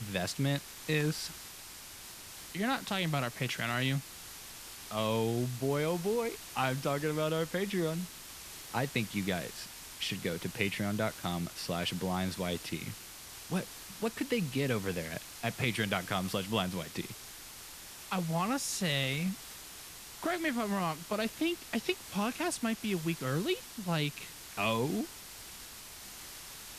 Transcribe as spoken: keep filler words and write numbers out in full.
vestment is. You're not talking about our Patreon, are you? Oh boy, oh boy. I'm talking about our Patreon. I think you guys should go to patreon.com slash blindsyt. What what could they get over there at, at patreon.com slash blindsyt? I want to say, correct me if I'm wrong, but I think I think podcast might be a week early. Like, oh,